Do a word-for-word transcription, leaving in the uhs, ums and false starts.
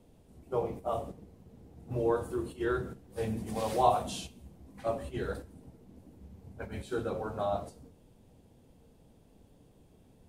going up more through here, and you want to watch up here and make sure that we're not